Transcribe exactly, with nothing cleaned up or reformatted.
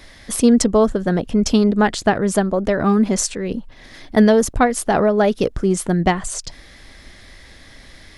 It seemed to both of them it contained much that resembled their own history, and those parts that were like it pleased them best.